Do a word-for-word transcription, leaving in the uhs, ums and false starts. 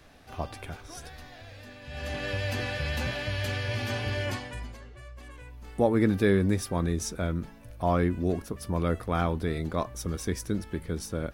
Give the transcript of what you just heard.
podcast. What we're going to do in this one is um, I walked up to my local Aldi and got some assistance because uh,